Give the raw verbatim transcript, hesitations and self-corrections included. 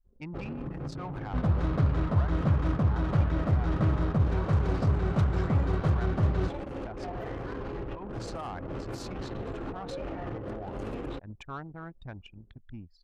Indeed, it so happened. Both sides ceased to prosecute the war and turned their attention to peace.